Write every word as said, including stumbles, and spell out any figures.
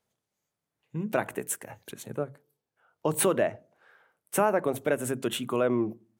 Hmm? Praktické. Přesně tak. O co jde? Celá ta konspirace se točí kolem